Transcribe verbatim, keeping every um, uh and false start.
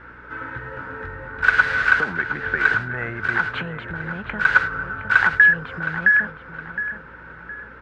Don't make me say it. Maybe. I've changed my makeup. I've changed my makeup.